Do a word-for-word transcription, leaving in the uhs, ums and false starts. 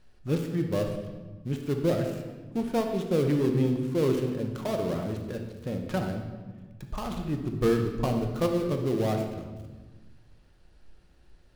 This rebuffed Mister Bush, who felt as though he were being frozen and cauterized at the same time, deposited the bird upon the cover of the washtub.